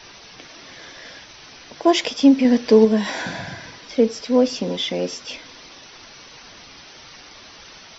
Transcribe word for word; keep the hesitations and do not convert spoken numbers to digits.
У кошки температура тридцать восемь и шесть.